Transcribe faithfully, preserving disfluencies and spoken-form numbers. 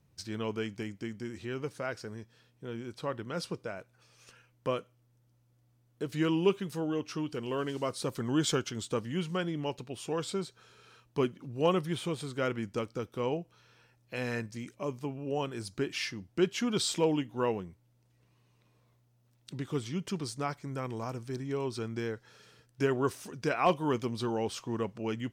You know, they, they, they, they hear the facts, and, you know, it's hard to mess with that. But if you're looking for real truth and learning about stuff and researching stuff, use many multiple sources, but one of your sources got to be DuckDuckGo, and the other one is BitChute. BitChute is slowly growing because YouTube is knocking down a lot of videos, and their their ref- their algorithms are all screwed up. When you